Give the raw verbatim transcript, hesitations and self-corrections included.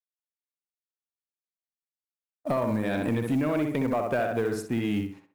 Oh man, and if you know anything about that, there's the